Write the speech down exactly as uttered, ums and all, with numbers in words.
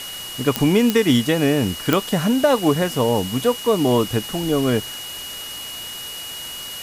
그러니까 국민들이 이제는 그렇게 한다고 해서 무조건 뭐 대통령을